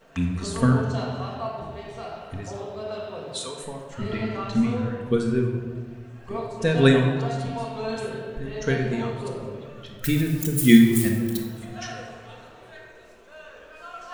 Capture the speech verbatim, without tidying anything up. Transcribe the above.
Confirmed. It is so far from being to me very inquisitive, steadily on the distance, penetrated the obstacle, which impeded the view and the future.